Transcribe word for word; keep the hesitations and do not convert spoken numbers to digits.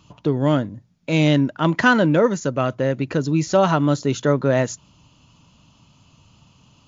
the run. And I'm kind of nervous about that because we saw how much they struggle at